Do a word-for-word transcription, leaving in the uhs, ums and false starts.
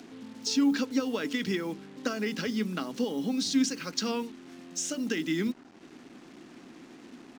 超級優惠機票帶你體驗南方航空舒適客艙，新地點